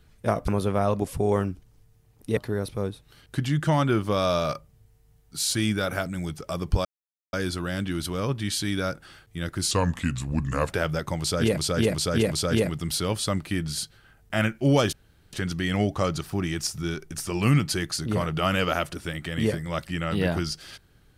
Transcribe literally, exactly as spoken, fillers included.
yeah, I was available for, and yeah, career, I suppose. Could you kind of uh, see that happening with other players around you as well? Do you see that, you know, because some kids wouldn't have to have that conversation, yeah, conversation, yeah, conversation, yeah, conversation yeah. with themselves. Some kids, and it always tends to be in all codes of footy, it's the it's the lunatics that yeah. kind of don't ever have to think anything, yeah. like, you know, yeah. because